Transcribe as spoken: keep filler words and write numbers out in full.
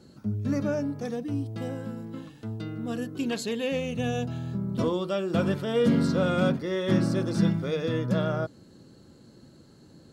Levanta la vista, Martín acelera, toda la defensa que se desespera.